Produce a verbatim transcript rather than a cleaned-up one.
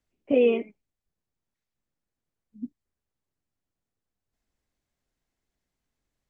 thì